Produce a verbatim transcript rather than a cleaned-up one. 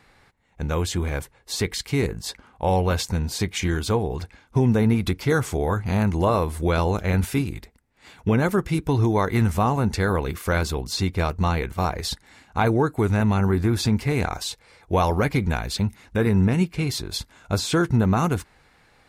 And those who have six kids, all less than six years old, whom they need to care for and love well and feed. Whenever people who are involuntarily frazzled seek out my advice, I work with them on reducing chaos, while recognizing that in many cases, a certain amount of